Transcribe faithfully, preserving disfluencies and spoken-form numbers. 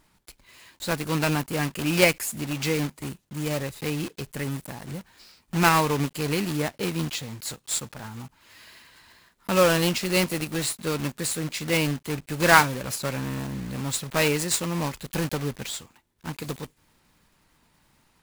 Sono stati condannati anche gli ex dirigenti di R F I e Trenitalia, Mauro Michele Elia e Vincenzo Soprano. Allora, nell'incidente di questo, in questo incidente, il più grave della storia nel, nel nostro paese, sono morte trentadue persone, anche dopo